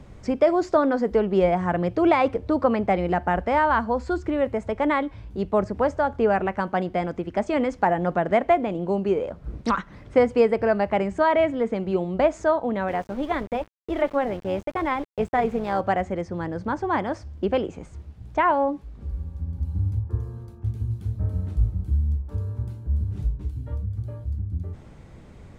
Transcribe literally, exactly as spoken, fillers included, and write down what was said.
Si te gustó, no se te olvide dejarme tu like, tu comentario en la parte de abajo, suscribirte a este canal y por supuesto activar la campanita de notificaciones para no perderte de ningún video. Se despide de Colombia Karen Suárez, les envío un beso, un abrazo gigante y recuerden que este canal está diseñado para seres humanos más humanos y felices. ¡Chao!